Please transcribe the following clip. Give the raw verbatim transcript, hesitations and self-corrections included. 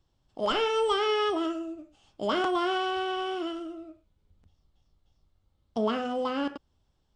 La la la, la la, la la.